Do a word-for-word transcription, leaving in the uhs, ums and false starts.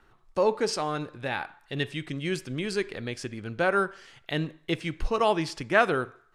Focus on that. And if you can use the music, it makes it even better. And if you put all these together,